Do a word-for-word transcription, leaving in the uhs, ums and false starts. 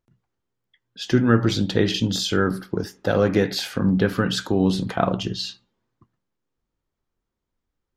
Student representation served with delegates from different schools and colleges.